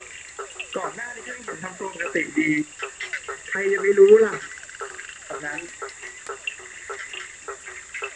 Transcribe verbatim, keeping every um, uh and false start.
ก่อนหน้านี้ก็ยังทำตัวปกติดีใครจะไม่รู้ล่ะตอนนั้น